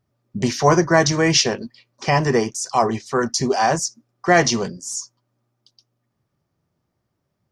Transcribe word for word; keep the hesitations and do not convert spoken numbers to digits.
Before the graduation, candidates are referred to as graduands.